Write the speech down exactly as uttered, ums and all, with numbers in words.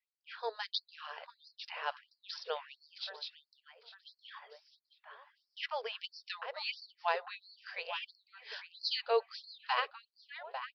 how much God should have a personal relationship with us. I believe it's the reason why we were created. To go clear back, clear back